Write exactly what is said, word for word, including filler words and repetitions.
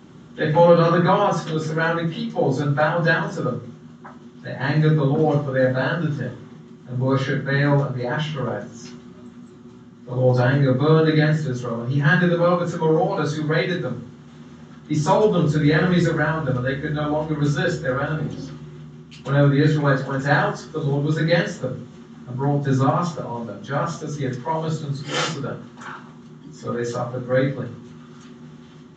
They followed other gods from the surrounding peoples and bowed down to them. They angered the Lord, for they abandoned him and worshipped Baal and the Ashtoreths. The Lord's anger burned against Israel, and he handed them over to marauders who raided them. He sold them to the enemies around them, and they could no longer resist their enemies. Whenever the Israelites went out, the Lord was against them and brought disaster on them, just as he had promised and sworn to them. So they suffered greatly.